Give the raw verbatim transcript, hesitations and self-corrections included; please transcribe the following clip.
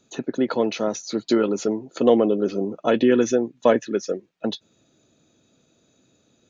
typically contrasts with dualism, phenomenalism, idealism, vitalism, and